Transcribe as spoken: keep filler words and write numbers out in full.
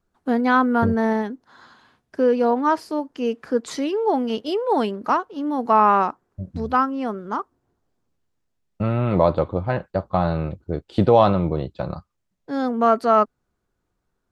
응. 왜냐하면은 그 영화 속이 그 주인공이 이모인가? 이모가 응. 무당이었나? 음, 맞아. 그 할, 약간 그 기도하는 분 있잖아. 응, 맞아.